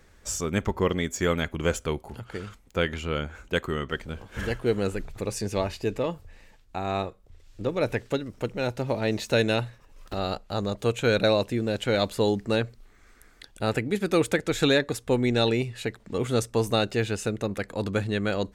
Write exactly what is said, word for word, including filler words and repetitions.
nepokorný cieľ nejakú dvestovku. Okay. Takže ďakujeme pekne. Ďakujeme, prosím zvážte to. A dobre, tak poď, poďme na toho Einsteina a, a na to, čo je relatívne a čo je absolútne. A tak by sme to už takto všelijako spomínali, však už nás poznáte, že sem tam tak odbehneme od